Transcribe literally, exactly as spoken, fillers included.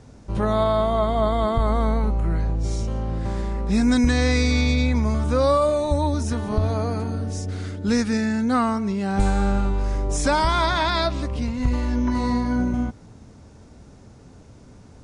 Progress in the name of those of us living on the outside looking in.